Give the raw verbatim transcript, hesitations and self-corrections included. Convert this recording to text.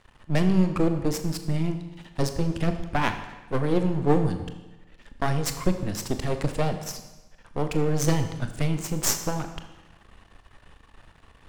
Many a good businessman has been kept back or even ruined by his quickness to take offence or to resent a fancied slight.